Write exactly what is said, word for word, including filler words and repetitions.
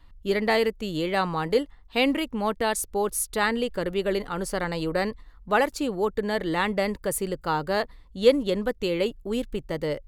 இரண்டாயிரத்தி ஏழாம் ஆண்டில், ஹெண்ட்ரிக் மோட்டார்ஸ்போர்ட்ஸ் ஸ்டான்லி கருவிகளின் அனுசரணையுடன் வளர்ச்சி ஓட்டுநர் லாண்டன் கசிலுக்காக எண் எண்பத்தேழை உயிர்ப்பித்தது.